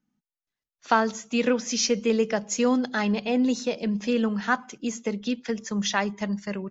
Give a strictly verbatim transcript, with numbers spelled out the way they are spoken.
Falls die russische Delegation eine ähnliche Empfehlung hat, ist der Gipfel zum Scheitern verurteilt.